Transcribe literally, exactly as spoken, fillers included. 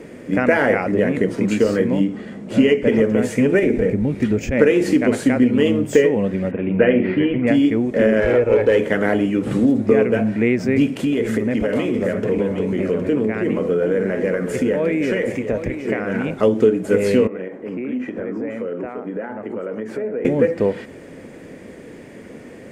L'Italia, quindi anche in funzione di chi è che li ha messi in rete, presi possibilmente dai siti eh, o dai canali YouTube da, di chi effettivamente ha prodotto quei contenuti, in modo da avere una garanzia che c'è un'autorizzazione implicita all'uso e all'uso didattico alla messa in rete.